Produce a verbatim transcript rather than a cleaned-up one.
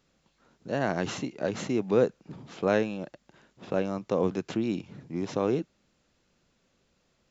ya I see I see a bird flying flying on top of the tree do you saw it